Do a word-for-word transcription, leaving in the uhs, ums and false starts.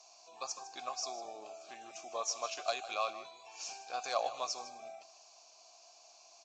Was macht ihr noch so für YouTuber? Zum Beispiel iPlali. Der hatte ja auch mal so ein